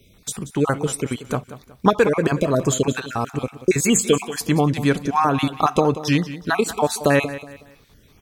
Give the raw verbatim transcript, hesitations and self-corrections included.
struttura costruita. Ma per ora abbiamo parlato solo dell'hardware. Esistono questi mondi virtuali ad oggi? La risposta è